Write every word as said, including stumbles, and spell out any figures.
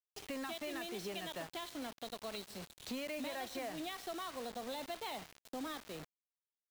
Στην Αθήνα τι γίνεται. Και να το πιάσουν αυτό το κορίτσι. Κύριε Γερακέ. Μένει στη βουνιά στο μάγουλο, το βλέπετε, στο μάτι.